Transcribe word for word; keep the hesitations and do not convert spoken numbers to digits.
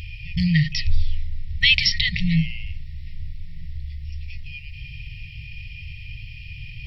Net. Ladies and gentlemen.